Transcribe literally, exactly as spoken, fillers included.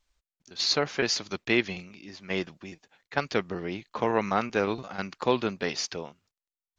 The surface of the paving is made with Canterbury, Coromandel and Golden Bay stone.